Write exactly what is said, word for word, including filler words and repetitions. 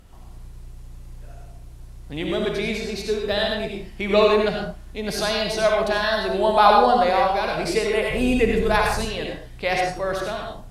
And you remember Jesus, he stooped down and he, he wrote in the, in the sand several times, and one by one they all got up. He said, let he that is without sin cast the first stone.